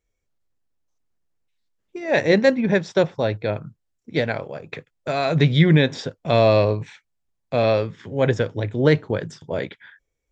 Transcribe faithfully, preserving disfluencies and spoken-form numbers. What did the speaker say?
Yeah, and then you have stuff like um, you know, like uh the units of of what is it, like liquids, like